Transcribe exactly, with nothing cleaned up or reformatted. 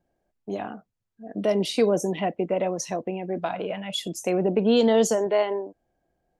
Yeah. Then she wasn't happy that I was helping everybody and I should stay with the beginners. And then